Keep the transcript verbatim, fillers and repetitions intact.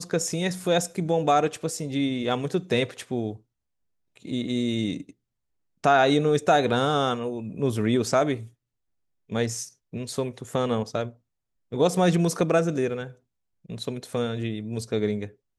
assim foi as que bombaram, tipo assim, de há muito tempo, tipo, e, e tá aí no Instagram, no- nos Reels, sabe? Mas não sou muito fã, não, sabe? Eu gosto mais de música brasileira, né? Não sou muito fã de música gringa.